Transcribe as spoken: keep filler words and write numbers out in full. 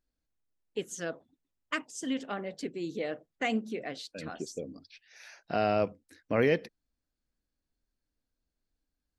It's an absolute honor to be here. Thank you, Ashutosh. Thank you so much. Uh, Mariette?